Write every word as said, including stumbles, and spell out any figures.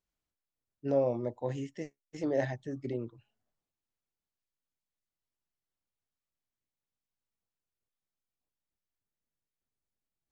No, me cogiste y me dejaste gringo.